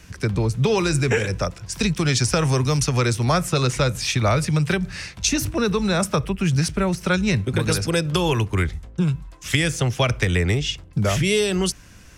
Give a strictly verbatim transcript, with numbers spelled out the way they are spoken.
câte două, două lezi de bere, tată. Strictul necesar, vă rugăm să vă rezumați, să lăsați și la alții. Mă întreb, ce spune domnule asta totuși despre australieni? Eu cred că spune două lucruri. Hmm. Fie sunt foarte leneși, da. Fie nu